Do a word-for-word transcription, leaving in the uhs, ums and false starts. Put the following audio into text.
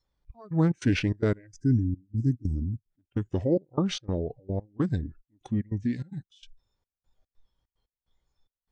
Todd went fishing that afternoon with a gun and took the whole arsenal along with him, including the axe.